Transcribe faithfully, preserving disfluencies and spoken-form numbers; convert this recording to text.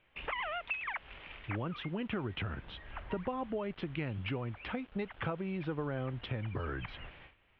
Once winter returns, the bobwhites again join tight-knit coveys of around ten birds.